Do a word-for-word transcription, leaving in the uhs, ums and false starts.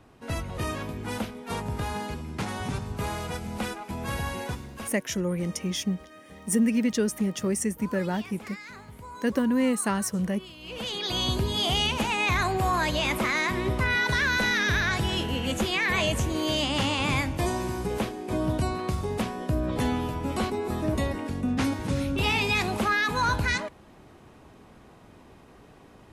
sexual orientation ਜ਼ਿੰਦਗੀ ਵਿੱਚ ਉਸ ਦੀਆਂ ਚੋਇਸਿਸ ਦੀ ਪਰਵਾਹ ਕੀਤੀ ਤਾਂ ਤੁਹਾਨੂੰ ਇਹ ਅਹਿਸਾਸ ਹੁੰਦਾ